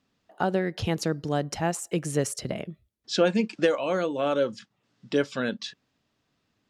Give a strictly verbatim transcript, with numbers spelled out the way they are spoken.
other cancer blood tests exist today? So I think there are a lot of different